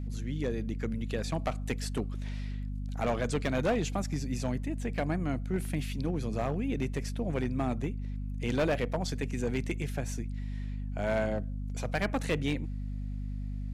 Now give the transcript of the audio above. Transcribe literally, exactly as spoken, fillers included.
aujourd'hui euh, des communications par texto. Alors, Radio-Canada, je pense qu'ils ils ont été quand même un peu fin finaux. Ils ont dit « Ah oui, il y a des textos, on va les demander. » Et là, la réponse était qu'ils avaient été effacés. Euh, ça paraît pas très bien.